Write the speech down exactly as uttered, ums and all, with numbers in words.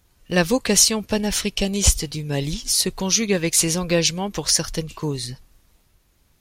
La vocation panafricaniste du Mali se conjugue avec ses engagements pour certaines causes.